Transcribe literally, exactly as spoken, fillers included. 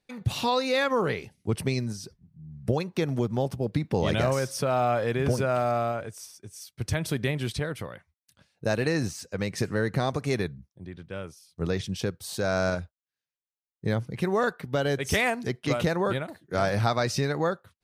polyamory, which means boinking with multiple people. You I know, guess. it's uh, it is Boink. uh, it's it's potentially dangerous territory. That it is. It makes it very complicated. Indeed, it does. Relationships, uh, you know, it can work, but it's, it can. It, it but, can work. You know, uh, have I seen it work?